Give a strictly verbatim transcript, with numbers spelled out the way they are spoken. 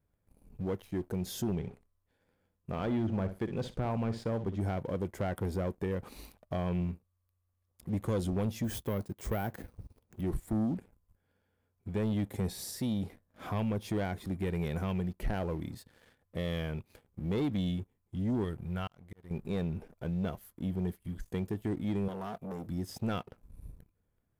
what you're consuming. Now, I use MyFitnessPal myself, but you have other trackers out there. Um, because once you start to track your food, then you can see how much you're actually getting in, how many calories, and maybe you are not getting in enough. Even if you think that you're eating a lot, maybe it's not.